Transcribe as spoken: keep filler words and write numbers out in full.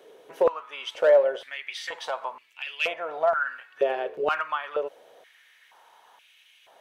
full of these trailers, maybe six of them. I later learned that one of my little